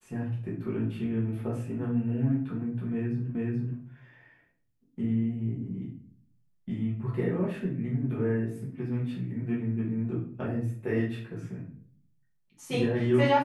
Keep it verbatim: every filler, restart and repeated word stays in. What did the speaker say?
Sim, a arquitetura antiga me fascina muito, muito mesmo, mesmo. E, e porque eu acho lindo, é simplesmente lindo, lindo, lindo a estética, assim. E Sim. aí eu, Você já